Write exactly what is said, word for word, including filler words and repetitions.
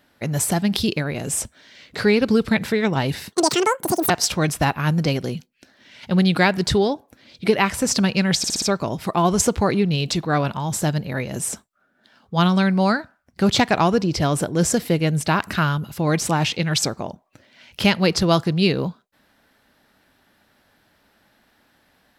in the seven key areas. Create a blueprint for your life and be accountable to taking steps towards that on the daily. And when you grab the tool, you get access to my inner circle for all the support you need to grow in all seven areas. Want to learn more? Go check out all the details at lissafiggins.com forward slash inner circle. Can't wait to welcome you